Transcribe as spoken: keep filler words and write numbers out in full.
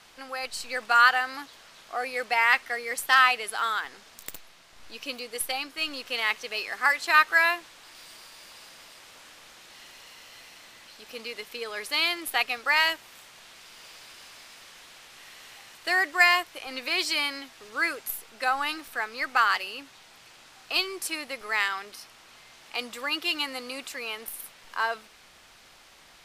in which your bottom or your back or your side is on. You can do the same thing. You can activate your heart chakra. You can do the feelers in, second breath. Third breath, envision roots going from your body into the ground and drinking in the nutrients of